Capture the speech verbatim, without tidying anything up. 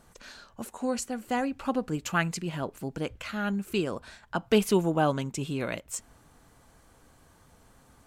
Of course, they're very probably trying to be helpful, but it can feel a bit overwhelming to hear it.